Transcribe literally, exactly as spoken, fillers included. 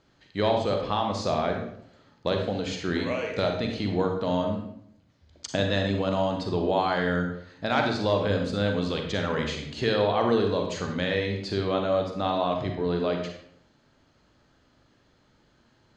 You also have Homicide, Life on the Street, right. that I think he worked on. And then he went on to The Wire. And I just love him. So then it was like Generation Kill. I really love Treme, too. I know it's not a lot of people really like